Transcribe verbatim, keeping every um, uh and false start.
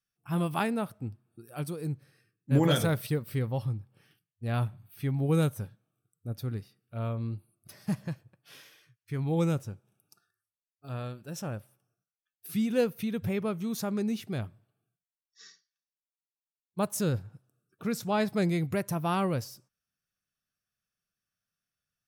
haben wir Weihnachten. Also in äh, Monate. Ja, vier, vier Wochen. Ja, vier Monate. Natürlich. Ähm, vier Monate. Äh, deshalb. Viele, viele Pay-Per-Views haben wir nicht mehr. Matze, Chris Weidman gegen Brett Tavares.